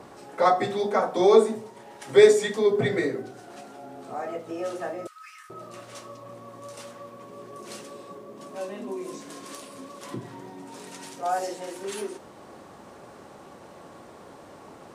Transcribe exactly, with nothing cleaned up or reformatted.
capítulo quatorze, versículo primeiro. Glória a Deus, aleluia. Aleluia. Glória a Jesus.